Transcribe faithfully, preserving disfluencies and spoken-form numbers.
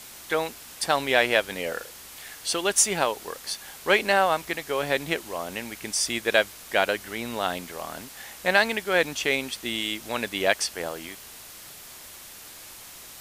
don't tell me I have an error. So let's see how it works. Right now I'm going to go ahead and hit run, and we can see that I've got a green line drawn. And I'm going to go ahead and change the one of the X value